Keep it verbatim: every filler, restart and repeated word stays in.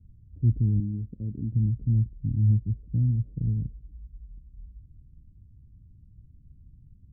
Twittering without internet connection and has a swarm of followers.